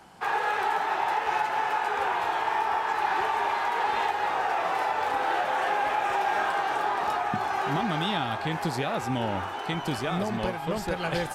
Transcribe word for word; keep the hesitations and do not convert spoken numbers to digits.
Mamma mia, che entusiasmo, che entusiasmo. Non per, Forse... non per